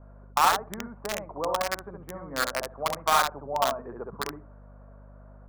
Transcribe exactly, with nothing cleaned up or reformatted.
I do think Will Anderson Junior at twenty-five to one is a pretty